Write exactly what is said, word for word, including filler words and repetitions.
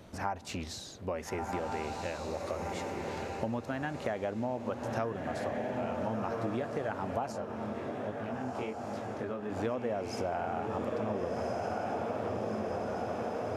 هر چیز باعث زیاده واقع میشه و مطمئناً که اگر ما به طور مثال ما محدودیت را هم وصل مطمئناً که تعداد زیادی از هموطنان